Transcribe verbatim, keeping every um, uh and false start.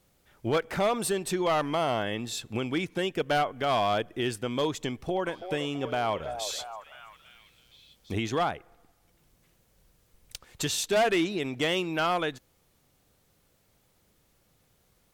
What comes into our minds when we think about God is the most important thing about us. He's right. To study and gain knowledge